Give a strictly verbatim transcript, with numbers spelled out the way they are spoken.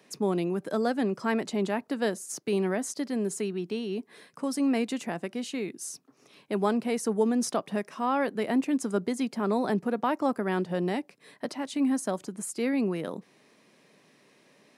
This morning, with eleven climate change activists being arrested in the C B D, causing major traffic issues. In one case, a woman stopped her car at the entrance of a busy tunnel and put a bike lock around her neck, attaching herself to the steering wheel.